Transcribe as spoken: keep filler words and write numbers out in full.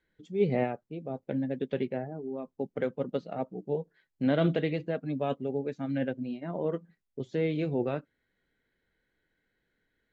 कुछ भी है, आपकी बात करने का जो तरीका है वो आपको प्रॉपर, बस आपको नरम तरीके से अपनी बात लोगों के सामने रखनी है, और उससे ये होगा